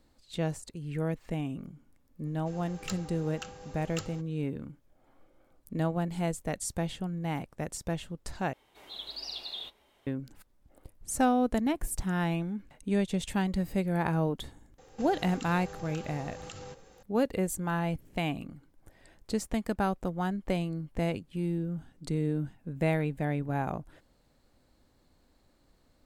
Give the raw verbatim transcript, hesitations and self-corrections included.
just your thing. No one can do it better than you. No one has that special knack, that special touch. So the next time you're just trying to figure out, what am I great at? What is my thing? Just think about the one thing that you do very, very well.